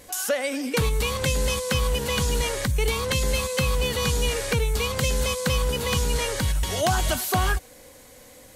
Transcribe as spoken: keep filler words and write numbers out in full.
Say what the fuck?